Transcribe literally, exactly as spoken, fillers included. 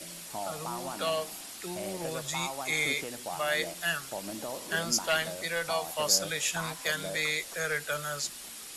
root of two rho g A by m, hence time period of oscillation can be written as